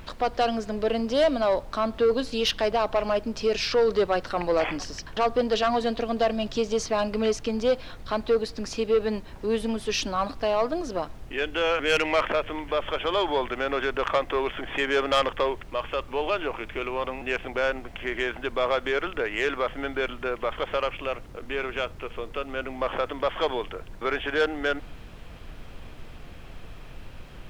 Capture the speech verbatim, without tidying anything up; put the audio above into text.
Сұхбаттарыңыздың бірінде мынау қантөгіс ешқайда апармайтын теріс жол деп айтқан болатынсыз. Жалпы енді Жаңаөзен тұрғындарымен кездесіп әңгімелескенде қантөгістің себебін өзіңіз үшін анықтай алдыңыз ба? Енді менің мақсатым басқашалау болды. Мен ол жерде қантөгістің себебін анықтау мақсат болған жоқ. Өйткені оның несінің бәрін кезінде баға берілді, елбасымен берілді, басқа сарапшылар беріп жатты. Сондықтан менің мақсатым басқа болды. Біріншіден мен